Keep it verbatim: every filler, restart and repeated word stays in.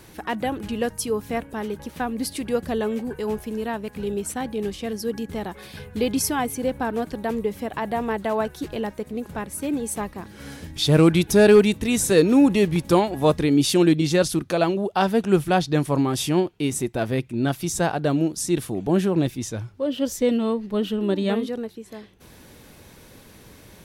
Adam du loti offert par l'équipe femme du studio Kalangu et on finira avec les messages de nos chers auditeurs. L'édition assurée par notre dame de fer Adam Adawaki et la technique par Seni Isaka. Chers auditeurs et auditrices, nous débutons votre émission Le Niger sur Kalangu avec le flash d'information et c'est avec Nafissa Adamou Sirfo. Bonjour Nafissa. Bonjour Seno, bonjour Mariam. Bonjour Nafissa.